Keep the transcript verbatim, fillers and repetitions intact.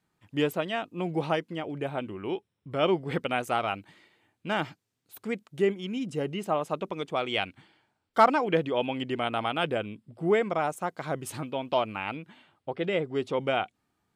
Biasanya nunggu hype-nya udahan dulu, baru gue penasaran. Nah, Squid Game ini jadi salah satu pengecualian. Karena udah diomongin di mana-mana dan gue merasa kehabisan tontonan, oke deh gue coba.